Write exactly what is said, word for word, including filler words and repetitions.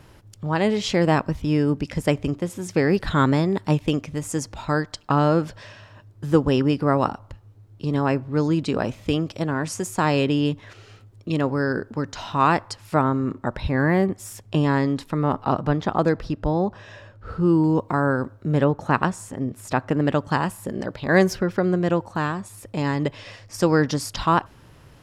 I wanted to share that with you because I think this is very common. I think this is part of the way we grow up. You know, I really do. I think in our society, you know, we're we're taught from our parents and from a, a bunch of other people who are middle class and stuck in the middle class, and their parents were from the middle class. And so we're just taught